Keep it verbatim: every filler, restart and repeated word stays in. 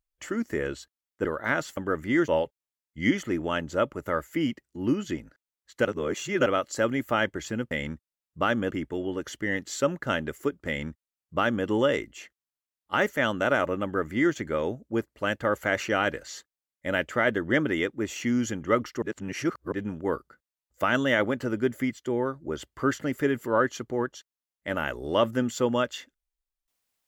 Truth is that our ass number of years old usually winds up with our feet losing. Study that about seventy-five percent of pain by middle people will experience some kind of foot pain by middle age. I found that out a number of years ago with plantar fasciitis, and I tried to remedy it with shoes and drugstore that didn't work. Finally, I went to the Good Feet store, was personally fitted for arch supports, and I loved them so much,